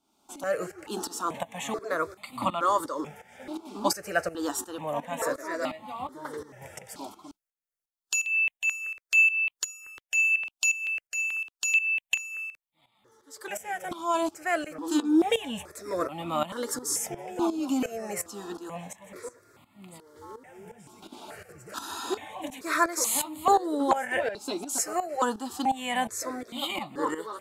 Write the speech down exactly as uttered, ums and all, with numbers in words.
tar upp intressanta personer och kollar av dem. Och se till att de blir gäster i morgonpasset. Jag skulle säga att han har ett väldigt milt morgonhumör. Han liksom smyger in i studion. Jag tycker han är svår, svårdefinierad som djur.